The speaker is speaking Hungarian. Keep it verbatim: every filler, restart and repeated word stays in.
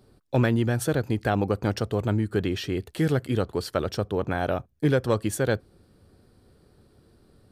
Amennyiben szeretnéd támogatni a csatorna működését, kérlek iratkozz fel a csatornára, illetve aki szeret,